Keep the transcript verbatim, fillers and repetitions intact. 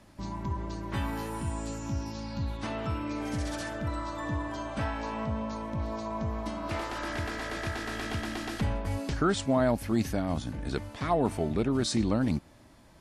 Kurzweil three thousand is a powerful literacy learning